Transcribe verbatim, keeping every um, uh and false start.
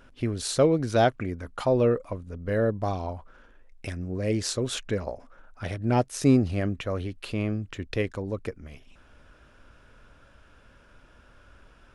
He was so exactly the color of the bare bough, and lay so still. I had not seen him till he came to take a look at me.